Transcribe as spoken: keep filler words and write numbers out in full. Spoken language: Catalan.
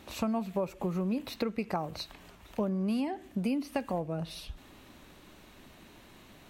són els boscos humits tropicals, on nia dins de coves.